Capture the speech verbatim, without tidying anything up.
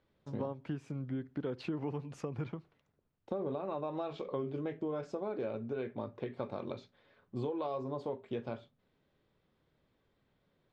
One Piece'in büyük bir açığı bulundu sanırım. Tabii lan, adamlar öldürmekle uğraşsa var ya, direktman tek atarlar. Zorla ağzına sok yeter.